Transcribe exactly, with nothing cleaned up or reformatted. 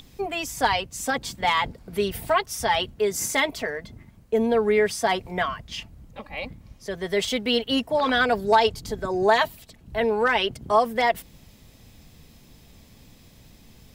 these sights such that the front sight is centered in the rear sight notch. Okay. So that there should be an equal amount of light to the left and right of that